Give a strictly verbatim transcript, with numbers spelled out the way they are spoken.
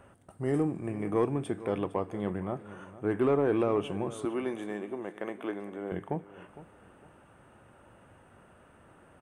மேலும் நீங்கள் கவர்மெண்ட் செக்டாரில் பார்த்தீங்க அப்படின்னா ரெகுலராக எல்லா வருஷமும் சிவில் இன்ஜினியரிங்கும் மெக்கானிக்கல் இன்ஜினியரிங்கும்